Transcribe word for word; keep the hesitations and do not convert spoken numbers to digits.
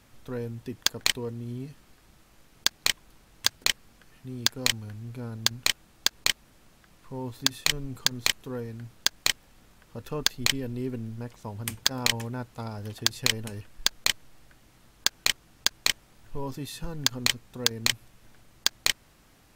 เทรนติดกับตัวนี้นี่ก็เหมือนกัน position constraint ขอโทษทีที่อันนี้เป็น Mac สองพันเก้าหน้าตาจะเฉยๆหน่อย position constraint